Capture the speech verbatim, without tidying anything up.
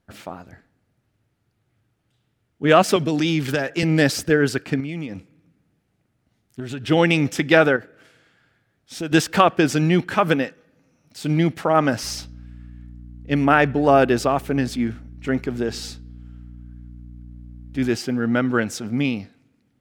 our Father. We also believe that in this there is a communion. There's a joining together. So this cup is a new covenant. It's a new promise. In my blood, as often as you drink of this, do this in remembrance of me.